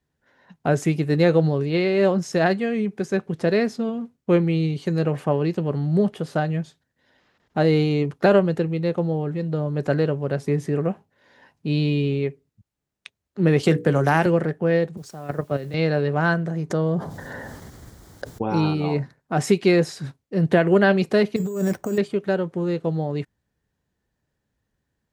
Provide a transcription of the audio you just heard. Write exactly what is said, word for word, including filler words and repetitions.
Así que tenía como diez once años y empecé a escuchar eso. Fue mi género favorito por muchos años. Ahí, claro, me terminé como volviendo metalero, por así decirlo. Y me dejé el pelo largo, recuerdo, usaba ropa de negra, de bandas y todo. Y Wow. así que es- entre algunas amistades que tuve en el colegio, claro, pude como